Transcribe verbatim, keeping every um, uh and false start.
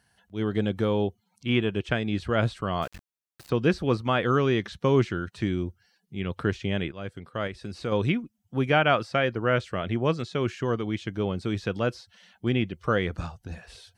We were going to go eat at a Chinese restaurant. So this was my early exposure to, you know, Christianity, life in Christ. And so he, we got outside the restaurant. He wasn't so sure that we should go in. So he said, let's, we need to pray about this.